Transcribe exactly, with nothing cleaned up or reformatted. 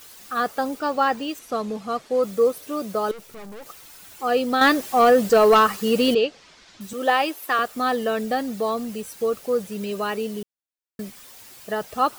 आतङ्कवादी समूहको दोस्रो दल प्रमुख ऐमान अल जवाहिरीले जुलाई सातमा लन्डन बम विस्फोटको जिम्मेवारी लिए र थप